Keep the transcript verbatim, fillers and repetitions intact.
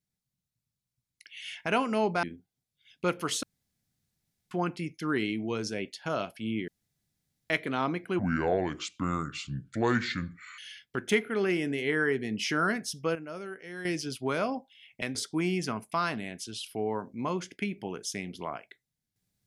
I don't know about you, but for some, twenty-three was a tough year. Economically, we all experienced inflation, particularly in the area of insurance, but in other areas as well, and squeeze on finances for most people, it seems like.